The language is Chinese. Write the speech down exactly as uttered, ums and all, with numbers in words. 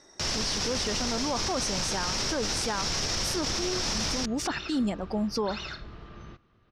对许多学生的落后现象，这一项似乎已经无法避免的工作。